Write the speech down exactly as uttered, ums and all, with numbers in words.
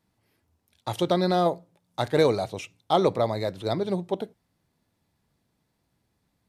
Αυτό ήταν ένα ακραίο λάθος. Άλλο πράγμα για τις γραμμές δεν έχω ποτέ.